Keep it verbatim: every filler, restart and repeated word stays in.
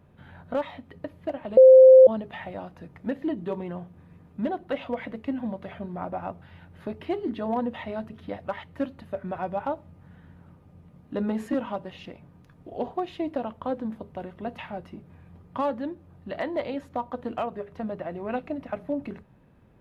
راح تأثر على جوانب بحياتك مثل الدومينو، من تطيح واحدة كلهم يطيحون مع بعض، فكل جوانب حياتك راح ترتفع مع بعض لما يصير هذا الشيء. وهو الشيء ترى قادم في الطريق، لا تحاتي، قادم، لأن أيس طاقة الأرض يعتمد عليه، ولكن تعرفون كل